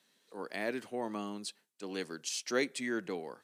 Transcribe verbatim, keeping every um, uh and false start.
or added hormones delivered straight to your door.